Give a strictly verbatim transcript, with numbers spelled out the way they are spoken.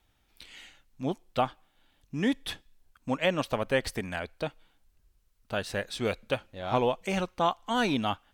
Mutta nyt mun ennustava tekstinnäyttö, tai se syöttö, Jaa. haluaa ehdottaa aina